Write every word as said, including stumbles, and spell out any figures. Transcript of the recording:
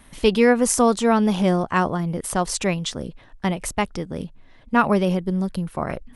figure of a soldier on the hill outlined itself strangely, unexpectedly, not where they had been looking for it.